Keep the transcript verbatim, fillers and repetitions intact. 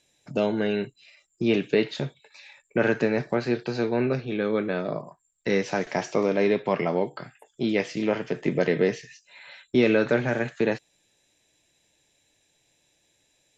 abdomen y el pecho. Lo retenés por ciertos segundos y luego lo eh, sacas todo el aire por la boca. Y así lo repetís varias veces. Y el otro es la respiración